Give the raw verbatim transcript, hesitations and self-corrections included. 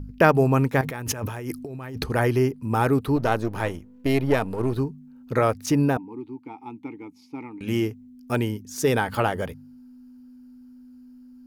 कट्टाबोमनका कान्छा भाइ ओमाइथुराईले मारुथू दाजुभाइ पेरिया मुरुथू र चिन्ना मुरुथूका अन्तर्गत शरण लिए अनि सेना खडा गरे।